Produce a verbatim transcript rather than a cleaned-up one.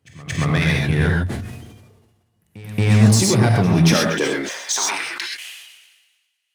my man here. And let's see what happened when we charged him. So